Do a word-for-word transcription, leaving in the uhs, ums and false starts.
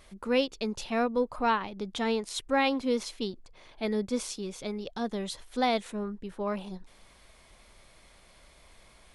great and terrible cry, the giant sprang to his feet, and Odysseus and the others fled from before him.